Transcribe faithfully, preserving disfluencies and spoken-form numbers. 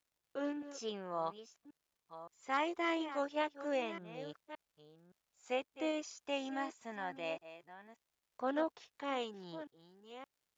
運賃を最大ごひゃくえんに設定していますので、この機会に